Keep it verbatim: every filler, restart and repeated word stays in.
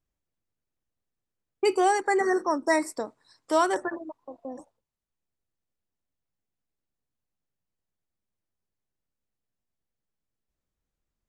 Sí, todo depende del contexto. Todo depende del contexto.